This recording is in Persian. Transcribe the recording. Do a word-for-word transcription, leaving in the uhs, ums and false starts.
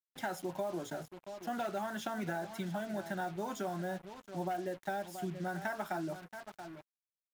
کسب و کار باشد، چون داده ها نشان می‌دهد تیم‌های متنوع و جامع مولدتر، سودمندتر و خلاق‌تر